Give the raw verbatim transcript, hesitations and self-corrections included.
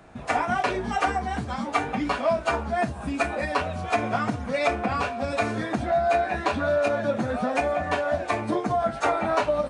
Para vivre maintenant, because of the system, and break down the children, children, the pressure on right. Too much man about